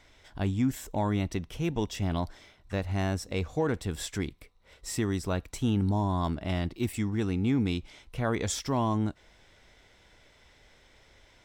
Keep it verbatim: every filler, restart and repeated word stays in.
a youth-oriented cable channel that has a hortative streak. Series like Teen Mom and If You Really Knew Me carry a strong